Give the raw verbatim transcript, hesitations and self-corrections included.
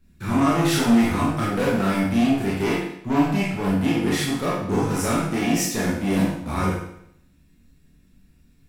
हमारे शो में हम under nineteen cricket twenty twenty विश्व कप दो हज़ार तेईस चैंपियन भारत